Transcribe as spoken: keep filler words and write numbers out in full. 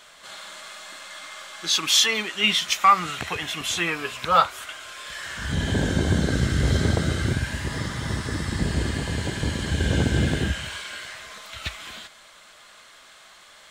There's some serious, these fans are putting some serious draft.